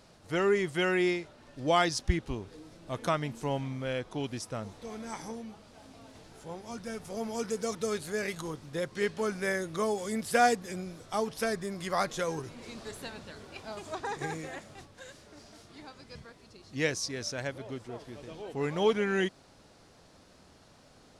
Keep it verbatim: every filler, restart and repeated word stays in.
Very, very wise people are coming from uh, Kurdistan. From all the from all the doctors, it's very good. The people they go inside and outside in Givat Shaul. In the cemetery. Oh. You have a good reputation. Yes, yes, I have a good reputation. For an ordinary